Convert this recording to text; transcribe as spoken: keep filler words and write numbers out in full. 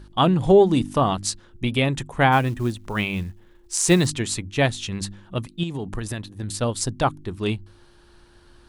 Unholy thoughts began to crowd into his brain. Sinister suggestions of evil presented themselves seductively.